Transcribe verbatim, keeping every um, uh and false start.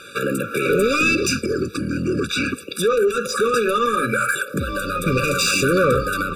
Yo, what's going on? I'm not sure.